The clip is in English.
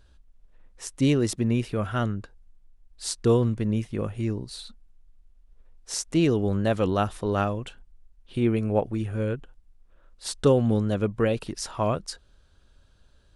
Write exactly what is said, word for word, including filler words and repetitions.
Steel is beneath your hand, stone beneath your heels. Steel will never laugh aloud, hearing what we heard. Stone will never break its heart,